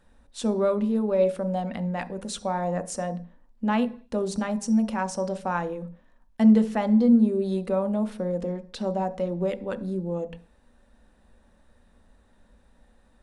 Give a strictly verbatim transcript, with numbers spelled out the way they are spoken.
So rode he away from them and met with a squire that said, Knight, those knights in the castle defy you, and defending you ye go no further till that they wit what ye would.